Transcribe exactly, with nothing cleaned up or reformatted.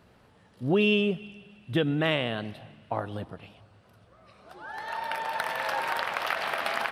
We demand our liberty.